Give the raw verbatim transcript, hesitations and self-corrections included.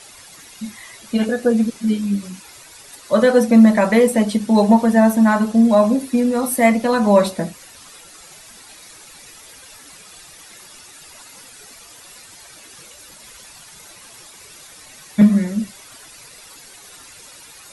E outra coisa que me, outra coisa que vem na minha cabeça é tipo alguma coisa relacionada com algum filme ou série que ela gosta. Uhum.